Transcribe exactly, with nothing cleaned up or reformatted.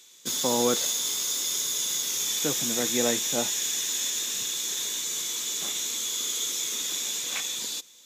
forward, open the regulator.